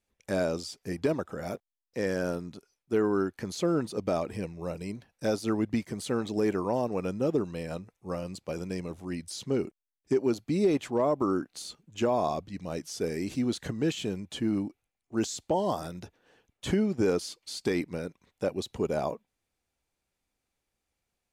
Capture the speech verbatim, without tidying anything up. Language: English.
as a Democrat, and there were concerns about him running, as there would be concerns later on when another man runs by the name of Reed Smoot. It was B H Roberts' job, you might say. He was commissioned to respond to this statement that was put out